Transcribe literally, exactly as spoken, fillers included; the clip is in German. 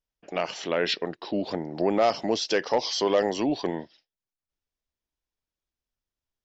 Nach Fleisch und Kuchen, wonach muss der Koch so lang suchen?